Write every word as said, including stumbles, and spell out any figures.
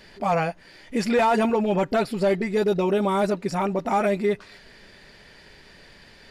पा रहा है। इसलिए आज हम लोग मोहभट्टा सोसाइटी के दौरे में आए, सब किसान बता रहे हैं कि